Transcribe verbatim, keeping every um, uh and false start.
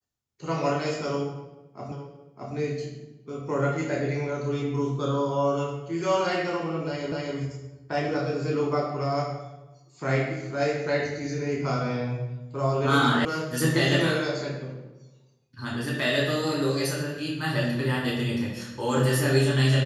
थोड़ा मॉडर्नाइज़ करो, अप अपने च प्रोडक्ट की पैकेजिंग वगैरह थोड़ी इम्प्रूव करो और चीज़ें और ऐड करो, मतलब नए नए अभी टाइम पे आते हैं, जैसे लोग बाग थोड़ा फ्राइड फ्राई फ्राइड चीज़ें नहीं खा रहे हैं, थोड़ा ऑर्गेनिक हाँ, थोड़ा जैसे पहले वेजिटेरियन तो वगैरह ऐड करो। हाँ, जैसे पहले तो लोग ऐसा था कि इतना हेल्थ पे ध्यान देते नहीं थे और जैसे अभी जो नई